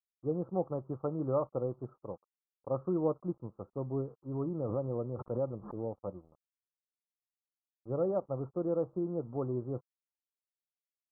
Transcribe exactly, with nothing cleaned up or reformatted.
Я не смог найти фамилию автора этих строк. Прошу его откликнуться, чтобы его имя заняло место рядом с его афоризмом. Вероятно, в истории России нет более известного